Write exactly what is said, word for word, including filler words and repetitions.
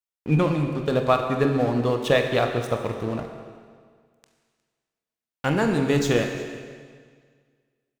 Non in tutte le parti del mondo c'è chi ha questa fortuna. Andando invece